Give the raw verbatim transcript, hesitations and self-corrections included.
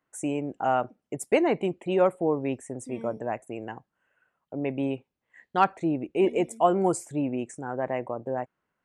vaccine. Uh, it's been, I think, three or four weeks since we mm. got the vaccine now. Or maybe not three. It, it's almost three weeks now that I got the vaccine.